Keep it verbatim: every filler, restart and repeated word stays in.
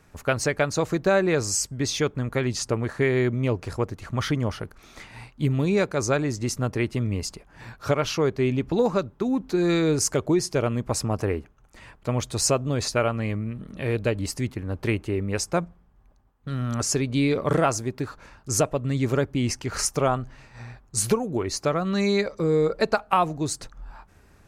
В конце концов, Италия с бесчетным количеством их мелких вот этих машинешек. И мы оказались здесь на третьем месте. Хорошо это или плохо, тут э, с какой стороны посмотреть. Потому что, с одной стороны, э, да, действительно, третье место э, среди развитых западноевропейских стран. С другой стороны, э, это август.